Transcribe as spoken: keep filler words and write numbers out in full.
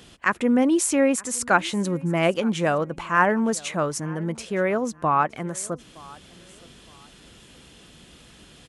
After many serious discussions with Meg and Joe, the pattern was chosen, the materials bought, and the slip